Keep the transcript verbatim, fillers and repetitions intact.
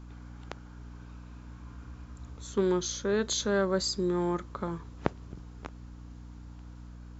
сумасшедшая восьмерка